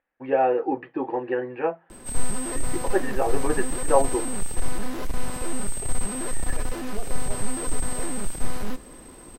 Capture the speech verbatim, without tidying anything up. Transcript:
où il y a Obito Grande Guerre Ninja. Et en fait, les Dragon Ball, c'est Naruto.